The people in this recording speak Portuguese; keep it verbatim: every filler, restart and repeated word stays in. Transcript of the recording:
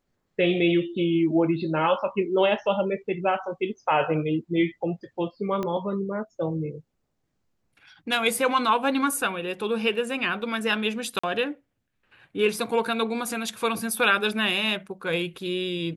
tem meio que o original, só que não é só a remasterização que eles fazem, meio, meio que como se fosse uma nova animação mesmo. Não, esse é uma nova animação, ele é todo redesenhado, mas é a mesma história. E eles estão colocando algumas cenas que foram censuradas na época e que